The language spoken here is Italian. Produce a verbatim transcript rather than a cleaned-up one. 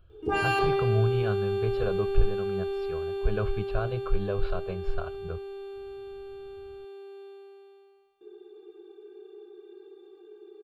Altri comuni hanno invece la doppia denominazione, quella ufficiale e quella usata in sardo.